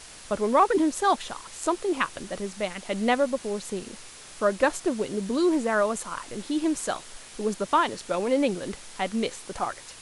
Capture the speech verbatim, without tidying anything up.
But when Robin himself shot, something happened that his band had never before seen, for a gust of wind blew his arrow aside, and he himself, who was the finest bowman in England, had missed the target.